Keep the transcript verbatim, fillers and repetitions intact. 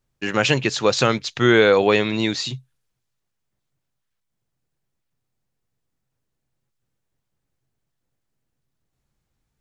J'imagine que tu vois ça un petit peu euh, au Royaume-Uni aussi.